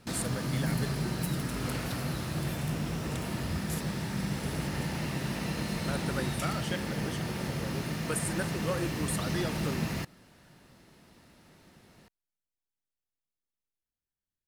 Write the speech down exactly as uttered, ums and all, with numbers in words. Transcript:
seperti lama tu. انت ما ينفعش احنا مش بس ناخد راي البورسعيديه اكتر.